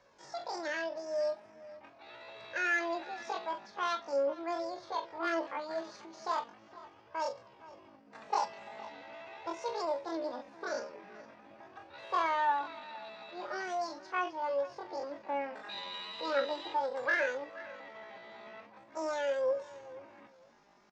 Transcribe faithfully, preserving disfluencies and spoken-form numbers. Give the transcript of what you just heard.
Shipping on these, um, if you ship with tracking, whether you ship one or you ship, like, six, the shipping is going to be the same. So, you only need to charge them the shipping for, you know, basically the one. And